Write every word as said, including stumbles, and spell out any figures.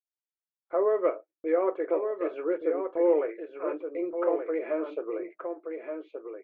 However, the article However, is written poorly and incomprehensibly. incomprehensibly.